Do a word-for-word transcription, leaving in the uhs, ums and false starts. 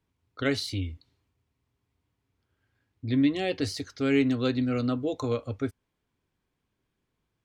К России. Для меня это стихотворение Владимира Набокова апофеоз